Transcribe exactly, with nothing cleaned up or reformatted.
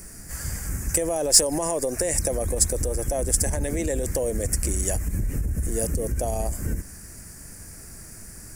Keväällä se on mahdoton tehtävä, koska tuota, täytyisi tehdä ne viljelytoimetkin ja, ja tuota,